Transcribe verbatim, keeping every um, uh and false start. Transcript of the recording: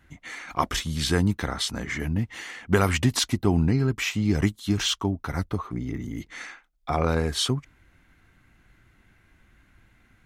a přízeň krásné ženy byla vždycky tou nejlepší rytířskou kratochvílí, ale sou...